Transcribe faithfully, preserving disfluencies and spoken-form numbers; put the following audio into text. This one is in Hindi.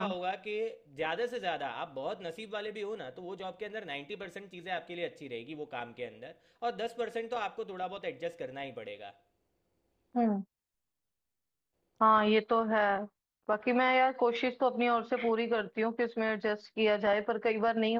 होगा कि ज्यादा से ज्यादा आप बहुत नसीब वाले भी हो ना, तो वो जॉब के अंदर नाइन्टी परसेंट चीजें आपके लिए अच्छी रहेगी वो काम के अंदर, और दस परसेंट तो आपको थोड़ा बहुत एडजस्ट करना ही पड़ेगा। हम्म। हाँ ये तो है। बाकी मैं यार कोशिश तो अपनी ओर से पूरी करती हूँ कि उसमें एडजस्ट किया जाए, पर कई बार नहीं